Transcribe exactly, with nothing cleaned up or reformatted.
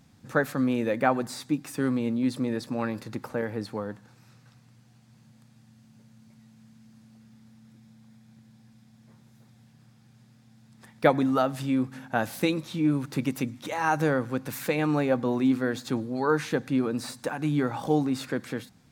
Pray for me that God would speak through me and use me this morning to declare his word. God, we love you. Uh, thank you to get to gather with the family of believers to worship you and study your holy scriptures.